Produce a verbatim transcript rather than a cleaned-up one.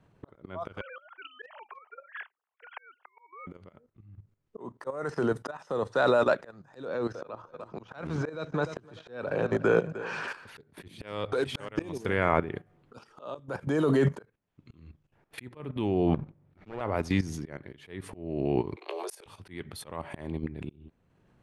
والكوارث اللي بتحصل وبتاع، لا لا كان حلو قوي الصراحه، ومش عارف ازاي ده اتمثل في الشارع يعني، ده في الشوارع في الشوارع المصرية عادية. اه اتبهدله جدا. في برضو محمود عبد العزيز، يعني شايفه ممثل خطير بصراحة، يعني من